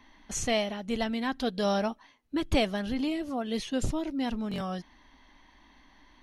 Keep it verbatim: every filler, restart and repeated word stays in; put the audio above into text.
La sera, di laminato d'oro, metteva in rilievo le sue forme armoniose.